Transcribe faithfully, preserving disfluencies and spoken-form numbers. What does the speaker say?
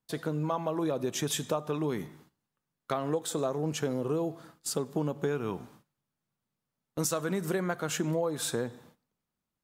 când mama lui a decis și tatălui, ca în loc să-l arunce în râu, să-l pună pe râu. Însă a venit vremea ca și Moise